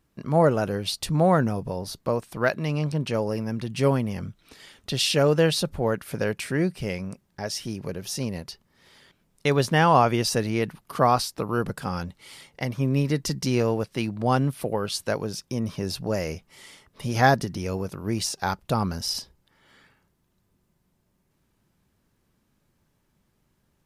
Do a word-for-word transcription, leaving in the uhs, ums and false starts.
more letters to more nobles, both threatening and cajoling them to join him, to show their support for their true king as he would have seen it. It was now obvious that he had crossed the Rubicon, and he needed to deal with the one force that was in his way. He had to deal with Rhys ap Thomas.